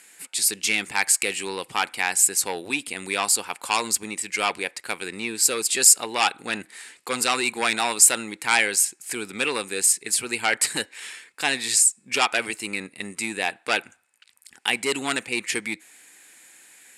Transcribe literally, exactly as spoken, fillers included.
just a jam-packed schedule of podcasts this whole week, and we also have columns we need to drop. We have to cover the news, so it's just a lot. When Gonzalo Higuain all of a sudden retires through the middle of this, it's really hard to kind of just drop everything and, and do that. But I did want to pay tribute